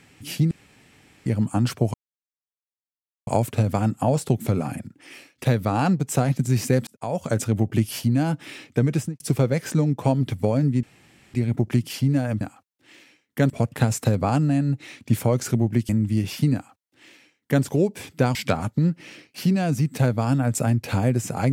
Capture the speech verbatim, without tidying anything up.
China ihrem Anspruch auf Taiwan Ausdruck verleihen. Taiwan bezeichnet sich selbst auch als Republik China. Damit es nicht zu Verwechslungen kommt, wollen wir die Republik China im ganz Podcast Taiwan nennen, die Volksrepublik nennen wir China. Ganz grob da starten. China sieht Taiwan als einen Teil des eigenen